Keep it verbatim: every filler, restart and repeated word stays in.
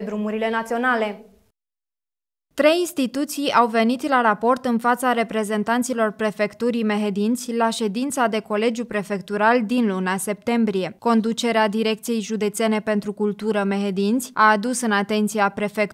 drumurile naționale. Trei instituții au venit la raport în fața reprezentanților prefecturii Mehedinți la ședința de colegiu prefectural din luna septembrie. Conducerea Direcției Județene pentru Cultură Mehedinți a adus în atenția prefectului